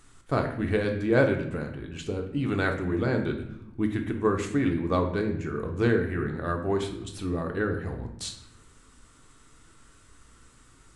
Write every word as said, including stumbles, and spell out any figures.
In fact, we had the added advantage that even after we landed, we could converse freely without danger of their hearing our voices through our air helmets.